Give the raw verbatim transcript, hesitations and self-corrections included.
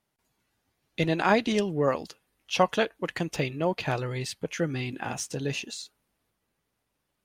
In an ideal world, chocolate would contain no calories but remain as delicious.